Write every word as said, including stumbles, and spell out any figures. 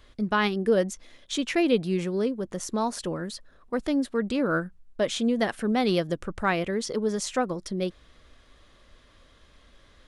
In buying goods, she traded usually with the small stores, where things were dearer, but she knew that for many of the proprietors it was a struggle to make